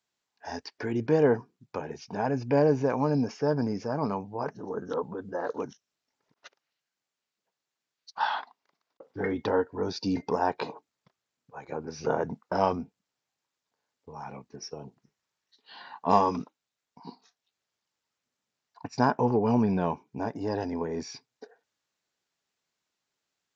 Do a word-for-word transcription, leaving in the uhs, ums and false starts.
That's pretty bitter, but it's not as bad as that one in the seventies. I don't know what was up with that one. Very dark, roasty, black, like on the sun. Um, light of the sun. Um, it's not overwhelming though, not yet, anyways.